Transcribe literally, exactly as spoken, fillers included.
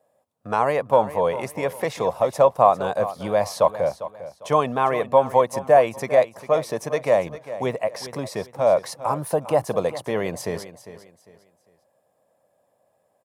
Marriott Bonvoy is the official hotel partner of U S Soccer. Join Marriott Bonvoy today to get closer to the game with exclusive perks, unforgettable experiences.